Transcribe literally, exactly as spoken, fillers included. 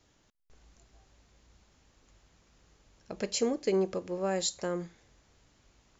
а почему ты не побываешь там